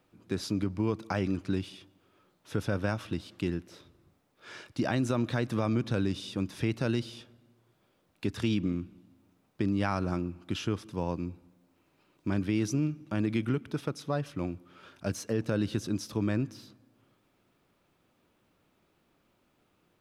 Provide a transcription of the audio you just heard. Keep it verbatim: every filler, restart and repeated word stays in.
dessen Geburt eigentlich für verwerflich gilt. Die Einsamkeit war mütterlich und väterlich getrieben, bin jahrelang geschürft worden. Mein Wesen eine geglückte Verzweiflung als elterliches Instrument.